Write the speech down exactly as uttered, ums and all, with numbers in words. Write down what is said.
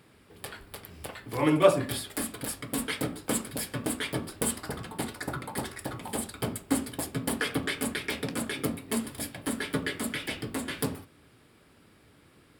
Drum and bass, c'est plus.